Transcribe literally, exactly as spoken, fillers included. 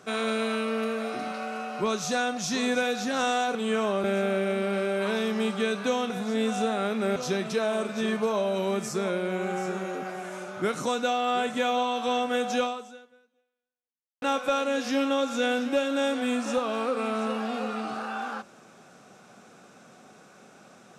با شمشیر جریانه میگه دلف میزنه چه کردی با حسین؟ به خدا اگه آقام اجازه نفرشونو زنده نمیذارم.